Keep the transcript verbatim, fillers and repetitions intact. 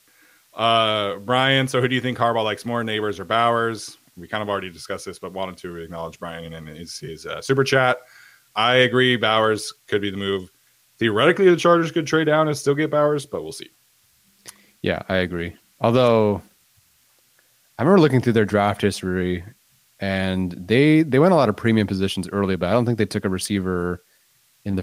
Uh, Brian, so who do you think Harbaugh likes more, Neighbors or Bowers? We kind of already discussed this, but wanted to acknowledge Brian and his, his uh, super chat. I agree. Bowers could be the move. Theoretically, the Chargers could trade down and still get Bowers, but we'll see. Yeah, I agree. Although I remember looking through their draft history, and they they went a lot of premium positions early, but I don't think they took a receiver in the